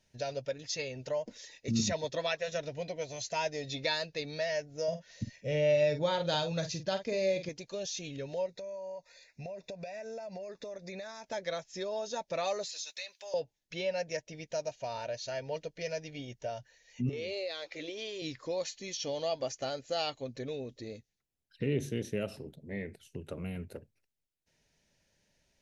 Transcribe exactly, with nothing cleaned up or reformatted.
viaggiando per il centro e ci siamo trovati a un certo punto questo stadio gigante in mezzo. E guarda, una città che, che ti consiglio, molto, molto bella, molto ordinata, graziosa, però allo stesso tempo piena di attività da fare, sai, molto piena di vita. Mm. E anche lì i costi sono abbastanza contenuti. Sì, sì, sì, assolutamente, assolutamente.